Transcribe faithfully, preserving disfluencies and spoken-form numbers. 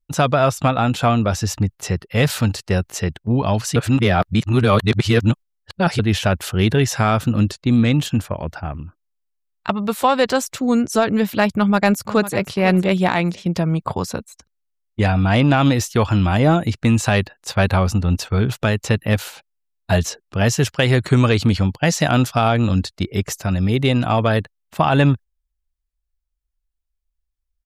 uns aber erstmal anschauen, was es mit Z F und der Z U auf sich hat. Ja, wie nur hier die Stadt Friedrichshafen und die Menschen vor Ort haben. Aber bevor wir das tun, sollten wir vielleicht noch mal ganz kurz noch mal ganz erklären, kurz. wer hier eigentlich hinterm Mikro sitzt. Ja, mein Name ist Jochen Meyer. Ich bin seit zweitausendzwölf bei Z F. Als Pressesprecher kümmere ich mich um Presseanfragen und die externe Medienarbeit, vor allem